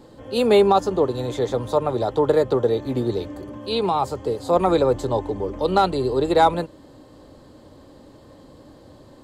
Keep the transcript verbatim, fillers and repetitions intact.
ഈ മെയ് മാസം തുടങ്ങിയതിനു ശേഷം സ്വർണ്ണവില തുടരെ തുടരെ ഇടിവിലേക്ക്. ഈ മാസത്തെ സ്വർണ്ണവില വെച്ച് നോക്കുമ്പോൾ ഒന്നാം തീയതി ഒരു ഗ്രാമിന്